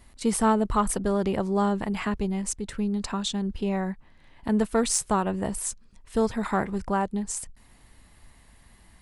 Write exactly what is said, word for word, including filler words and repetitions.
She saw the possibility of love and happiness between Natasha and Pierre, and the first thought of this filled her heart with gladness.